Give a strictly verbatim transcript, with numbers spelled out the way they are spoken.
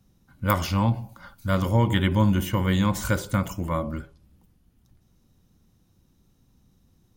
L'argent, la drogue et les bonnes de surveillance restent introuvables.